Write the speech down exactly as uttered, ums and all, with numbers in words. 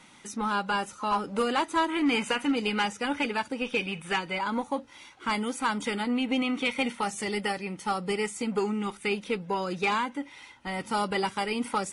محبت خواه دولت طرح نهضت ملی مسکن رو خیلی وقته که کلید زده، اما خب هنوز همچنان میبینیم که خیلی فاصله داریم تا برسیم به اون نقطه‌ای که باید تا بالاخره این فاصله